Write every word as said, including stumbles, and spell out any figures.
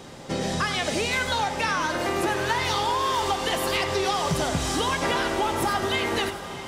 I am here, Lord God, to lay all of this at the altar. Lord God, once I leave this